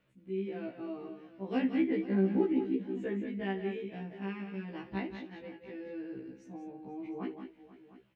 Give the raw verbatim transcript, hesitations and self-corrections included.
Des, heu heu, relever le un beau défi, celui d'aller, heu, faire, heu, la pêche avec, heu, son conjoint.